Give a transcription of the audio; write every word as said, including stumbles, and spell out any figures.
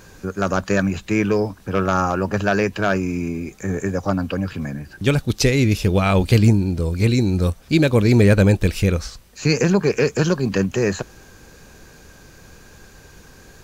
la adapté a mi estilo, pero la, lo que es la letra y, eh, es de Juan Antonio Jiménez. Yo la escuché y dije, wow, qué lindo, qué lindo. Y me acordé inmediatamente del Jeros. Sí, es lo que, es, es lo que intenté,